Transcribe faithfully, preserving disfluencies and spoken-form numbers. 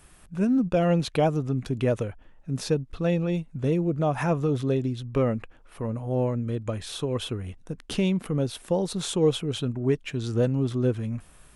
Then the barons gathered them together, and said plainly they would not have those ladies burnt for an horn made by sorcery, that came from as false a sorceress and witch as then was living.